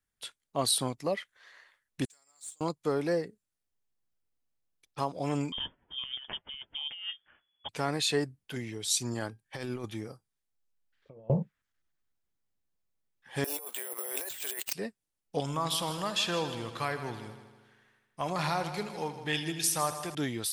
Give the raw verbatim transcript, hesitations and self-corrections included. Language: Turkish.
astronotlar. Bir tane astronot böyle tam onun bir tane şey duyuyor, sinyal. Hello diyor. Tamam. Hello diyor böyle sürekli. Ondan sonra şey oluyor, kayboluyor. Ama her gün o belli bir saatte duyuyor.